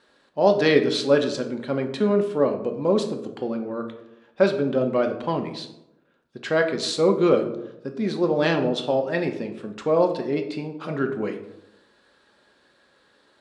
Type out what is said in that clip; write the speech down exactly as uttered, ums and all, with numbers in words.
All day the sledges have been coming to and fro, but most of the pulling work has been done by the ponies. The track is so good that these little animals haul anything from twelve to eighteen hundredweight.